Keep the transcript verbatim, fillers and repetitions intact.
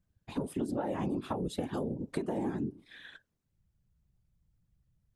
وفلوس بقى يعني محوشاها وكده يعني.